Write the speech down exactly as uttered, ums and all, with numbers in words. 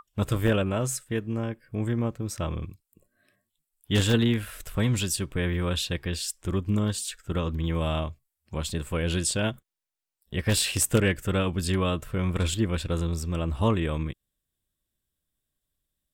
no to wiele nazw, jednak mówimy o tym samym. Jeżeli w twoim życiu pojawiła się jakaś trudność, która odmieniła właśnie twoje życie, jakaś historia, która obudziła twoją wrażliwość razem z melancholią,